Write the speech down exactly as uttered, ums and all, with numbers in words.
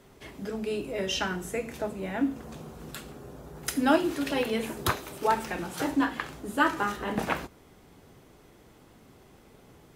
drugiej szansy, kto wie. No i tutaj jest wkładka następna, zapachem.